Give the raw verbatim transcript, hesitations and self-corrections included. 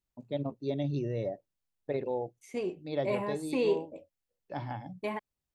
que no tienes idea. Pero Sí, mira, es yo te así. digo, ajá, Es